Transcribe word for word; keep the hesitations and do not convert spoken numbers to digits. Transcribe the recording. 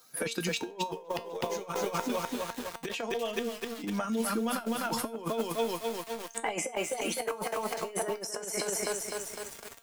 Festa de deixa rolando, mas não filma nada, por favor, por favor, por favor. É isso, é isso, é isso.